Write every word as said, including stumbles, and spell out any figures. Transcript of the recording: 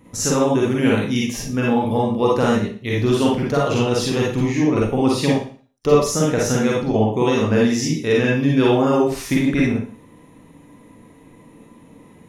c'est vraiment devenu un hit, même en Grande-Bretagne. Et deux ans plus tard, j'en assurais toujours la promotion top cinq à Singapour, en Corée, en Malaisie et même numéro un aux Philippines.